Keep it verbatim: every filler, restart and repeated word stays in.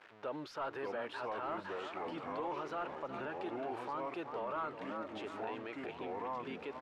दम साधे बैठा था कि दो हज़ार पंद्रह के तूफान के दौरान चेन्नई में कहीं बिजली के